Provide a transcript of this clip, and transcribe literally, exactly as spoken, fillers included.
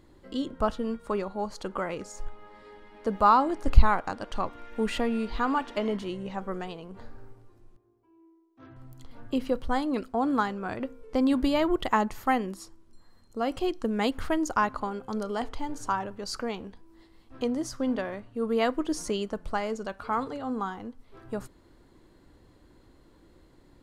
Eat button for your horse to graze. The bar with the carrot at the top will show you how much energy you have remaining. If you're playing in online mode, then you'll be able to add friends. Locate the Make Friends icon on the left hand side of your screen. In this window, you'll be able to see the players that are currently online, your